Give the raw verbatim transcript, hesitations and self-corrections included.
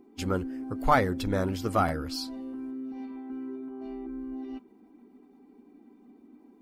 regimen required to manage the virus.